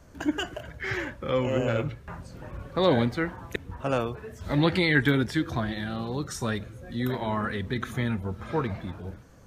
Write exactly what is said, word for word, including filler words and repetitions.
Oh man. Hello, Winter. Hello. I'm looking at your Dota two client and it looks like you are a big fan of reporting people.